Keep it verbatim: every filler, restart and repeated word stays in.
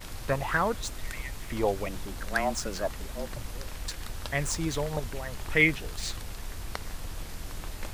Then how does the man feel when he glances at the open book and sees only blank pages?